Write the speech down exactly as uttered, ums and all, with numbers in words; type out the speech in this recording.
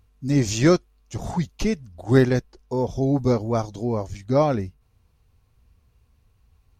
Ne viot c'hwi ket gwelet oc'h ober war-dro ar vugale.